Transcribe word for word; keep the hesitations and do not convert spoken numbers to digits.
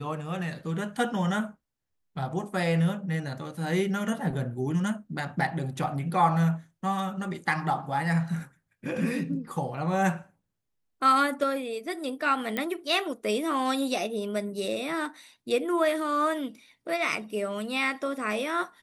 Rồi nữa này tôi rất thích luôn á, và vuốt ve nữa nên là tôi thấy nó rất là gần gũi luôn á. Bạn bạn đừng chọn những con ờ, nó nó bị tăng động quá nha. Khổ lắm á. Ờ, tôi thì thích những con mà nó nhút nhát một tí thôi, như vậy thì mình dễ ờ, dễ nuôi hơn. Với lại kiểu nha, tôi thấy á,